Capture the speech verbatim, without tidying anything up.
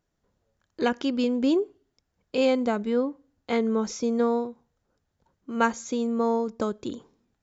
Lucky Bin Bin A and W and Massimo Dutti